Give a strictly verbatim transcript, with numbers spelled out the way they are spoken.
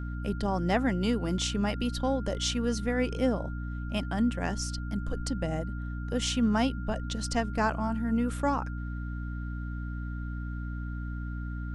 A doll never knew when she might be told that she was very ill, and undressed and put to bed, though she might but just have got on her new frock.